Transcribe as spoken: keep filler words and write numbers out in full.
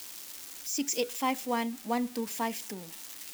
six eight five one one two five two.